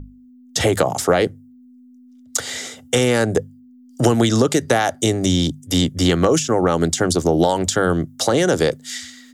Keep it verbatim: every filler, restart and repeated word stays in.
take off, right? And when we look at that in the, the, the emotional realm in terms of the long-term plan of it,